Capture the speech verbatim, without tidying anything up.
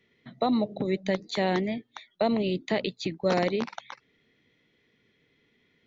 bamukubita cyane bamwita ikigwari